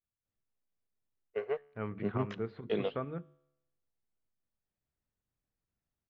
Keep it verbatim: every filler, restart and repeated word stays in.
Mhm. Ja, und wie Mhm. kam das so Genau. zustande?